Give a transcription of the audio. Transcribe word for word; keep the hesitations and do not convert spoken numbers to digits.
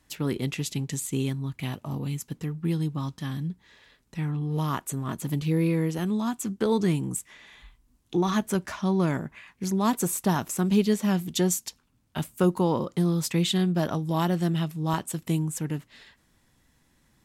It's really interesting to see and look at always, but they're really well done. There are lots and lots of interiors and lots of buildings, lots of color. There's lots of stuff. Some pages have just a focal illustration, but a lot of them have lots of things sort of